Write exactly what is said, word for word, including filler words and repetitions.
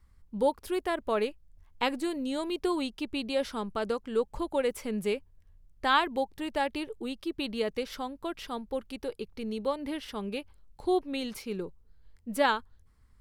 বক্তৃতার পরে, একজন নিয়মিত উইকিপিডিয়া সম্পাদক লক্ষ্য করেছেন যে তাঁর বক্তৃতাটির উইকিপিডিয়াতে সংকট সম্পর্কিত একটি নিবন্ধের সঙ্গে খুব মিল ছিল, যা